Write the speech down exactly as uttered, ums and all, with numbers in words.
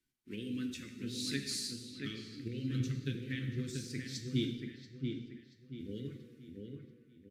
Romans chapter six, Romans chapter ten, verse sixteen. Lord, Lord,